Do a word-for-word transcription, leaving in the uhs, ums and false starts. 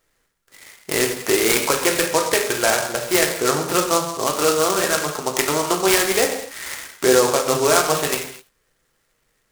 Este, en cualquier deporte pues la, la hacían, pero nosotros no, nosotros no, éramos como que no, no muy hábiles, pero cuando jugábamos en